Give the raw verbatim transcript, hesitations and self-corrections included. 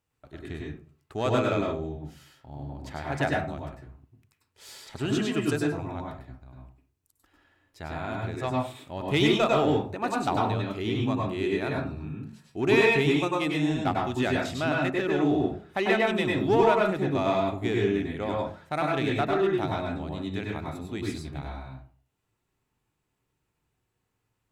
이렇게 도와달라고 어, 잘 하지 않는 것 같아요. 자존심이 좀 세서 그런 것 같아요. 어. 자, 그래서 어, 대인관 어, 때마침 나오네요. 대인관계에 대한 올해 대인관계는 나쁘지 않지만 때때로 한량님의 우월한 태도가 고개를 내밀어 사람들에게 따돌림 당하는 원인이 될 가능성도 있습니다.